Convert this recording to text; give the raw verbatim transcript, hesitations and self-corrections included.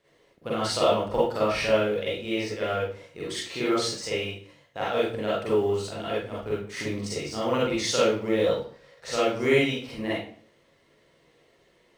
When I started my podcast show eight years ago, it was curiosity that opened up doors and opened up opportunities. And I want to be so real, because I really connect